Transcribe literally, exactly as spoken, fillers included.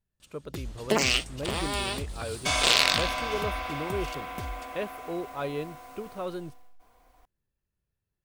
राष्ट्रपति भवन नई दिल्ली में आयोजित festival of innovation F O I N दो हज़ार